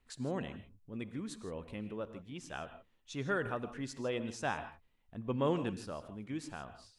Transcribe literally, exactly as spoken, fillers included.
Next morning, when the goose girl came to let the geese out, she heard how the priest lay in the sack, and bemoaned himself in the goose house.